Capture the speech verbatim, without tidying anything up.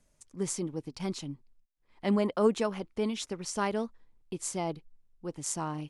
listened with attention, and when Ojo had finished the recital, it said, with a sigh,